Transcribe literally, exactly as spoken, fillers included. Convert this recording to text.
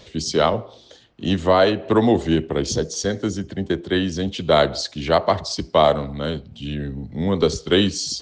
artificial e vai promover para as setecentas e trinta e três entidades que já participaram, né, de uma das três